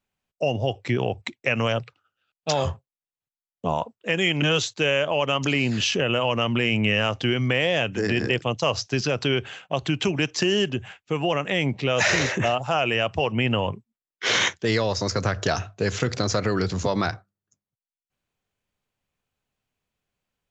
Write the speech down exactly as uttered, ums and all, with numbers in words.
om hockey och N H L. Ja. Ja, en ynnest Adam Blinch eller Adam Bling att du är med. Det, det är fantastiskt att du, att du tog dig tid för våran enkla, simpla, härliga podd med innehåll. Det är jag som ska tacka. Det är fruktansvärt roligt att få vara med.